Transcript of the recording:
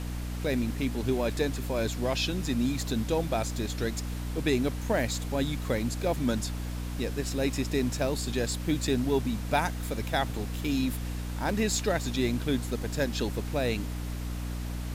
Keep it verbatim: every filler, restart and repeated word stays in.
claiming people who identify as Russians in the eastern Donbas district were being oppressed by Ukraine's government. Yet this latest intel suggests Putin will be back for the capital Kyiv, and his strategy includes the potential for playing